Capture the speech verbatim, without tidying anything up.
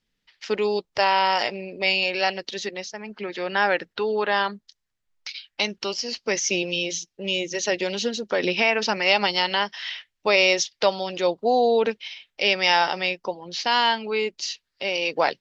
fruta, em, me, la nutricionista me incluyó una verdura. Entonces, pues sí, mis, mis desayunos son súper ligeros. A media mañana, pues tomo un yogur, eh, me, ha- me como un sándwich, eh, igual.